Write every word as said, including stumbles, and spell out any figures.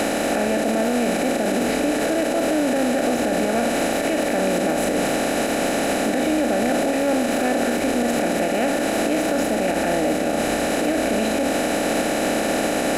A ja domaluję dwie tabliczki, które potem będę ozdabiała kwiatkami z lasy. Do cieniowania użyłam farb firmy Stamperia. Jest to seria Allegro. I oczywiście